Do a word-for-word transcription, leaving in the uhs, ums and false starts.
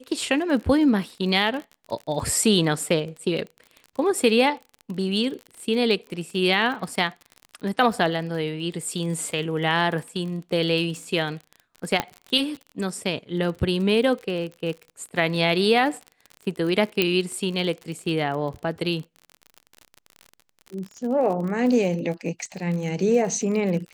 Es que yo no me puedo imaginar, o, o sí, no sé, sí, ¿cómo sería vivir sin electricidad? O sea, no estamos hablando de vivir sin celular, sin televisión. O sea, ¿qué es, no sé, lo primero que, que extrañarías si tuvieras que vivir sin electricidad vos, Patri? Yo, Mari, lo que extrañaría sin electricidad